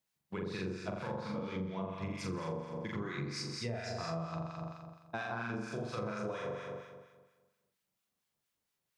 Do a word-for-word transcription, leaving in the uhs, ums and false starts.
which is approximately one pizza roll degrees. Yes. Uh, and it also has like